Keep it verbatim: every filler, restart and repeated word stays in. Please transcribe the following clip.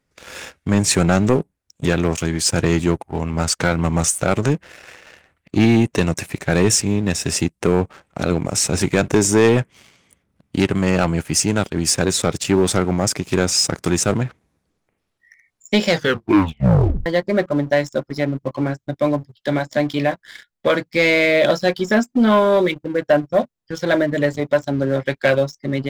mencionando. Ya lo revisaré yo con más calma más tarde y te notificaré si necesito algo más. Así que antes de irme a mi oficina a revisar esos archivos, ¿algo más que quieras actualizarme? Sí, jefe. Ya que me comenta esto, pues ya me, un poco más, me pongo un poquito más tranquila, porque, o sea, quizás no me incumbe tanto, yo solamente le estoy pasando los recados que me llegan.